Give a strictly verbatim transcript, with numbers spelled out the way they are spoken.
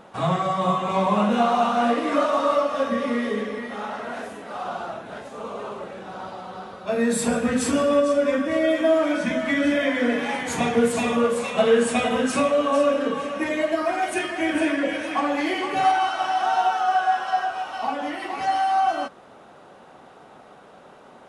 अरे सब छोड़ देना जिक्र, सब सब अरे सब छोड़ देना जिक्र अली का, अली का।